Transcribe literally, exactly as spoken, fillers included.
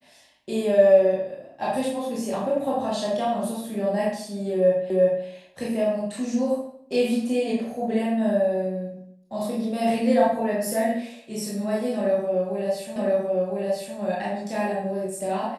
Et heu, après je pense que c'est un peu propre à chacun dans le sens où il y en a qui, heu heu, préféreront toujours éviter les problèmes, heu, entre guillemets «régler leurs problèmes seuls» et se noyer dans leurs, heu, relations dans leurs, heu, relations, heu, amicales, amoureuses et cetera.